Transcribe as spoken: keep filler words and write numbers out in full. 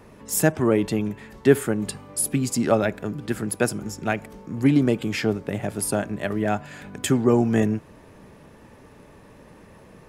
separating different species or like uh, different specimens, like really making sure that they have a certain area to roam in.